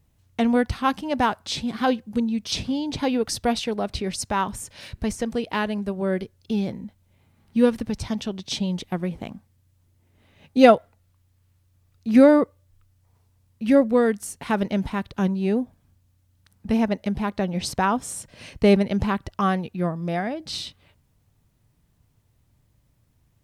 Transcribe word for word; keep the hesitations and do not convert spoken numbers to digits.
And we're talking about cha- how when you change how you express your love to your spouse by simply adding the word in, you have the potential to change everything. You know, your your words have an impact on you. They have an impact on your spouse. They have an impact on your marriage.